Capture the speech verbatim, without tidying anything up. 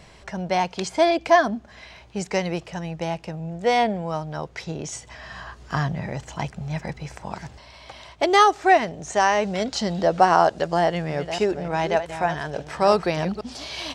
Come back. He said he'd come. He's going to be coming back, and then we'll know peace on earth like never before. And now, friends, I mentioned about Vladimir Putin right up front on the program.